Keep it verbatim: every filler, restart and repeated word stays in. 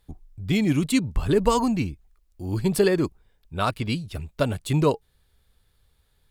దీని రుచి భలే బాగుంది. ఊహించలేదు, నాకిది ఎంత నచ్చిందో!